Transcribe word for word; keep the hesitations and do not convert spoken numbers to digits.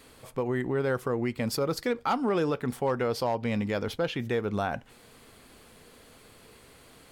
but we, we're there for a weekend. So that's good. I'm really looking forward to us all being together, especially David Ladd.